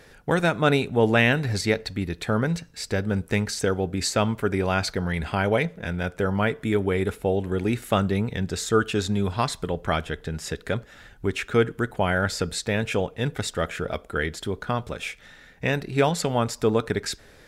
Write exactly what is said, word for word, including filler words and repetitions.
Where that money will land has yet to be determined. Stedman thinks there will be some for the Alaska Marine Highway and that there might be a way to fold relief funding into Search's new hospital project in Sitka, which could require substantial infrastructure upgrades to accomplish. And he also wants to look at exp-